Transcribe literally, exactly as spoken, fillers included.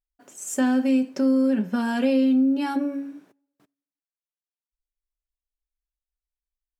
सवितुर्वरेण्यम्